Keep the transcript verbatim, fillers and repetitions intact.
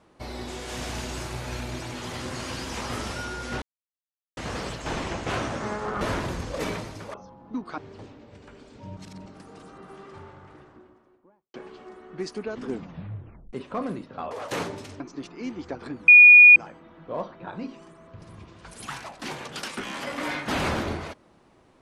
Du kannst... Bist du da drin? Ich komme nicht raus. Du kannst nicht ewig da drin bleiben. Doch, kann ich.